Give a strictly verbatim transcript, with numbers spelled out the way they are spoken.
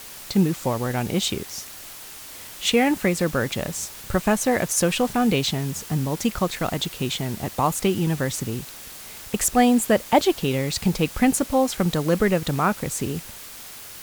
to move forward on issues. Sharon Fraser Burgess, professor of social foundations and multicultural education at Ball State University, explains that educators can take principles from deliberative democracy